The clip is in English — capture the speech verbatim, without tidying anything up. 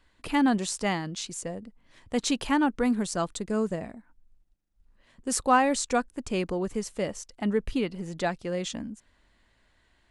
can understand, she said, that she cannot bring herself to go there. The squire struck the table with his fist and repeated his ejaculations.